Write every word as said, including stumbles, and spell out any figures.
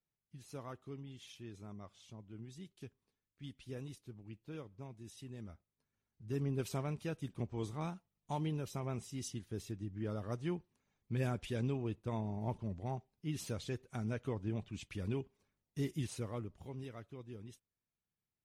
Il sera commis chez un marchand de musique, puis pianiste-bruiteur dans des cinémas. Dès mille neuf cent vingt-quatre, il composera. En mille neuf cent vingt-six, il fait ses débuts à la radio, mais un piano étant encombrant, il s'achète un accordéon touche-piano et il sera le premier accordéoniste.